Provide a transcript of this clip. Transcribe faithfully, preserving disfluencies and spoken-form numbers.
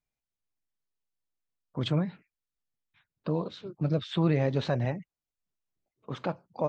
पूछो मैं। तो स- मतलब सूर्य है जो सन है, उसका